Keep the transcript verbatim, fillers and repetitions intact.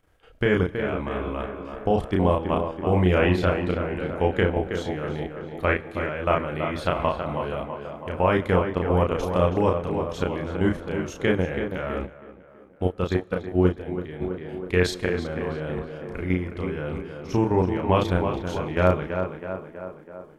Pelkäämällä, pohtimalla omia isäntyneen kokemuksiani, kaikkia elämäni isähahmoja ja vaikeutta muodostaa luottamuksellinen yhteys keneenkään. Mutta sitten kuitenkin keskenmenojen, riitojen, surun ja masennuksen jälkeen